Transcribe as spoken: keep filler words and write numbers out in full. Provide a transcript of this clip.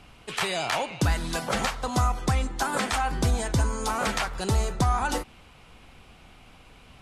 बैल बहुत मां पैंटा साडियां कन्ना तक ने बाल